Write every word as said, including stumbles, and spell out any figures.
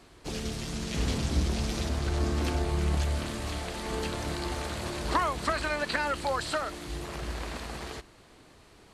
Crew, President accounted for, sir.